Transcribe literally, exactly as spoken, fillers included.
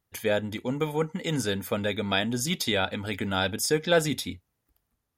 werden die unbewohnten Inseln von der Gemeinde Sitia im Regionalbezirk Laßiti.